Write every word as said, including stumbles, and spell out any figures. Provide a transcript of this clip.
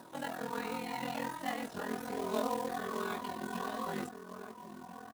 All that the way it is, that is what it's